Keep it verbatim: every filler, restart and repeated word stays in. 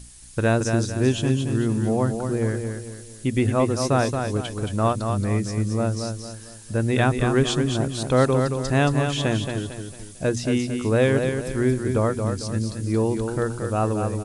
But as his vision grew more clear, he beheld a sight which could not amaze him less than the apparition that startled Tam O'Shanter as he glared through the darkness into the old kirk of Alloway.